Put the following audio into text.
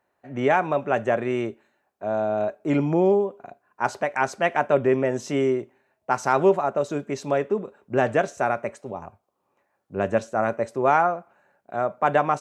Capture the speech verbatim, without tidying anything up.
Dia mempelajari uh, ilmu, aspek-aspek atau dimensi tasawuf atau sufisme itu belajar secara tekstual. Belajar secara tekstual uh, pada masa